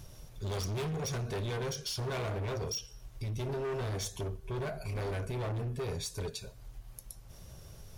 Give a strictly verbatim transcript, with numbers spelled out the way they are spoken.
Los miembros anteriores son alargados y tienen una estructura relativamente estrecha.